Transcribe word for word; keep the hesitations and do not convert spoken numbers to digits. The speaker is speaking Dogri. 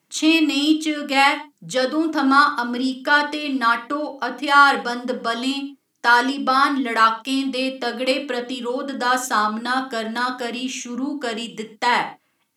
छेनेई च गै जदूं थमां अमरीका ते नाटो हथ्यारबंद बलें तालिबान लड़ाकें दे तगड़े प्रतिरोध दा सामना करना करी शुरू करी दित्ता ऐ।